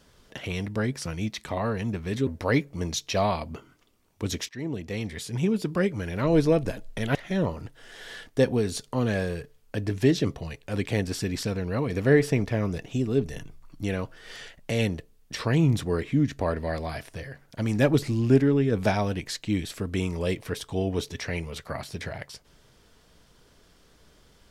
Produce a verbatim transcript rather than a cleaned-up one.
handbrakes on each car individual. Brakeman's job was extremely dangerous, and he was a brakeman, and I always loved that. And a town that was on a, a division point of the Kansas City Southern Railway, the very same town that he lived in, you know, and trains were a huge part of our life there. I mean, that was literally a valid excuse for being late for school, was the train was across the tracks.